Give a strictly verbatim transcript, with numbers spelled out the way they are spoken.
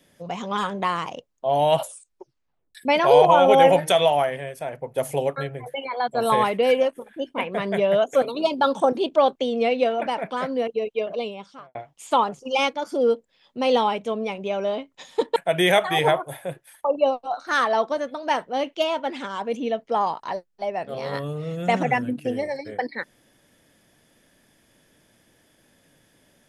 ลงไปข้างล่างได้อ๋อไม่ต้อ๋อองห่วงเลยไม่เดี๋ยวผมจะลอยใช่ใช่ผมจะโฟลตนิดนึงไม่งั้นเราโอเคจะลอยด้วยด้วยความที่ไขมันเยอะส่วนนักเรียนบางคนที่โปรตีนเยอะๆแบบกล้ามเนื้อเยอะๆอะไรอย่างเงี้ยค่ะอ่ะสอนทีแรกก็คือไม่ลอยจมอย่างเดียวเลย อ่ะดีครับดีครับ ถ้าเพราะเขาเยอะค่ะเราก็จะต้องแบบเออแก้ปัญหาไปทีละเปลาะอะไรแบบอ๋อเนี้ยแต่พอดำโอเคจริงๆก็จะโอเค ไม่มีปัญหา